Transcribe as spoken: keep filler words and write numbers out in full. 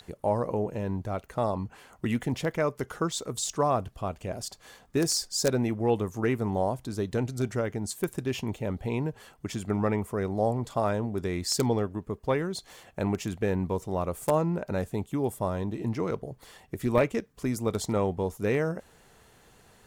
R O N dot com, where you can check out the Curse of Strahd podcast. This, set in the world of Ravenloft, is a Dungeons and Dragons fifth edition campaign, which has been running for a long time with a similar group of players, and which has been both a lot of fun, and I think you will find enjoyable. If you like it, please let us know both there